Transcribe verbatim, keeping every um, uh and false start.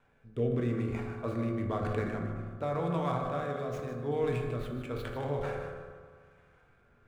dobrými a zlými baktériami. Tá rovnováha tá je vlastne dôležitá súčasť toho,